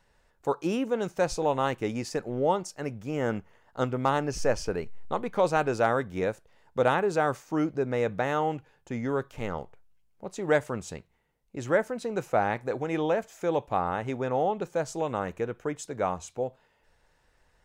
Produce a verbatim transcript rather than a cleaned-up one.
For even in Thessalonica ye sent once and again unto my necessity, not because I desire a gift, but I desire fruit that may abound to your account. What's he referencing? He's referencing the fact that when he left Philippi, he went on to Thessalonica to preach the gospel.